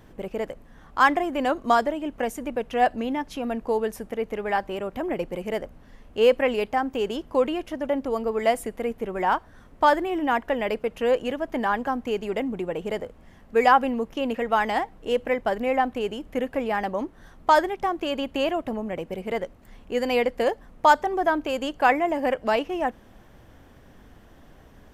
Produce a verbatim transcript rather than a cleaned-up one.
பெறுகிறது. அன்றைய தினம் மதுரையில் பிரசித்தி பெற்ற மீனாட்சியம்மன் கோவில் சித்திரை திருவிழா தேரோட்டம் நடைபெறுகிறது. ஏப்ரல் எட்டாம் தேதி கொடியேற்றத்துடன் துவங்கவுள்ள சித்திரை திருவிழா பதினேழு நாட்கள் நடைபெற்று இருபத்தி நான்காம் தேதியுடன் முடிவடைகிறது. விழாவின் முக்கிய நிகழ்வான ஏப்ரல் பதினேழாம் தேதி திருக்கல்யாணமும் பதினெட்டாம் தேதி தேரோட்டமும் நடைபெறுகிறது. இதனையடுத்து பத்தொன்பதாம் தேதி கள்ளழகர் வைகை